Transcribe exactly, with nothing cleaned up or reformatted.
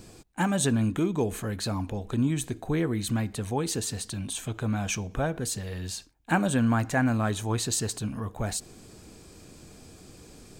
Amazon and Google, for example, can use the queries made to voice assistants for commercial purposes. Amazon might analyze voice assistant requests